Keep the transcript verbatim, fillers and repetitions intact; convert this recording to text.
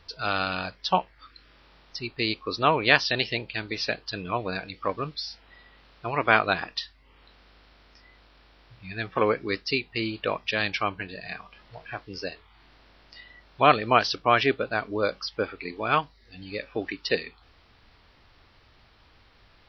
uh, top. T P equals null. Yes, anything can be set to null without any problems. And what about that? You can then follow it with tp.j and try and print it out. What happens then? Well, it might surprise you, but that works perfectly well, and you get forty-two.